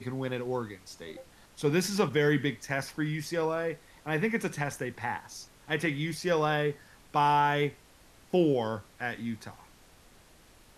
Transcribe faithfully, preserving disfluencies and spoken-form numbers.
can win at Oregon State. So this is a very big test for U C L A, and I think it's a test they pass. I take U C L A by four at Utah.